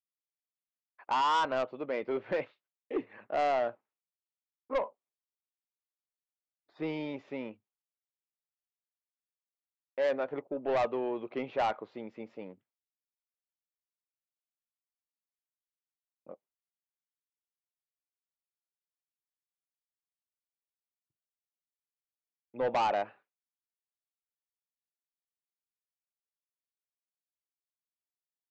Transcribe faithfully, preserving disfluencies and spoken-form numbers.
Ah, não, tudo bem, tudo bem. Ah, pronto. Sim, sim. É, naquele cubo lá do, do Kenjaku, sim, sim, sim. Nobara.